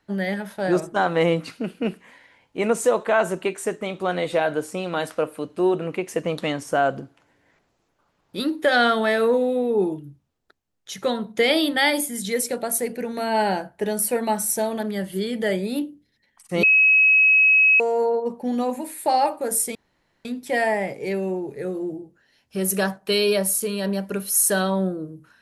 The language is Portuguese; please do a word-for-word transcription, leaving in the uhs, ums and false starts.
né, Rafael? Justamente. E no seu caso, o que que você tem planejado assim, mais para futuro? No que que você tem pensado? Então, eu te contei, né, esses dias que eu passei por uma transformação na minha vida aí, Sim. tô com um novo foco, assim, que é eu, eu resgatei, assim, a minha profissão